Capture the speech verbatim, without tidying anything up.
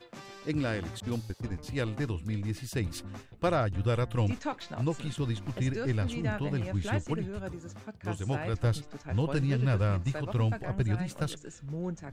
En la elección presidencial de dos mil dieciséis, para ayudar a Trump, no quiso discutir el asunto del juicio político. Los demócratas no tenían nada, dijo Trump a periodistas.